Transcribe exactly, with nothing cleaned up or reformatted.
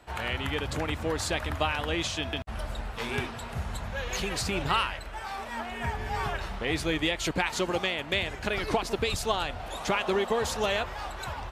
And you get a twenty-four second violation. A Kings team high. Baisley, the extra pass over to Mann. Mann cutting across the baseline. Tried the reverse layup.